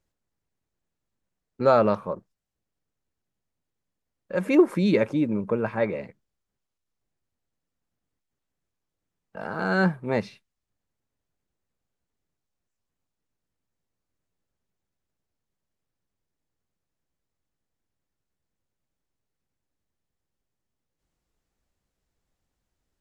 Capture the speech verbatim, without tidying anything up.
لا لا خالص. في وفي اكيد من كل حاجه يعني. اه ماشي.